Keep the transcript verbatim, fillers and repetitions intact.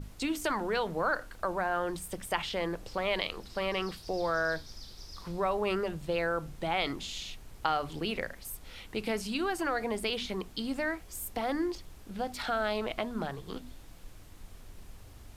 do some real work around succession planning, planning for growing their bench of leaders. Because you as an organization either spend the time and money